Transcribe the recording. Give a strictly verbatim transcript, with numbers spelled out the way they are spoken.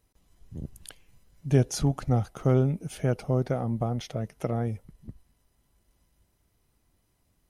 Der Zug nach Köln fährt heute am Bahnsteig drei.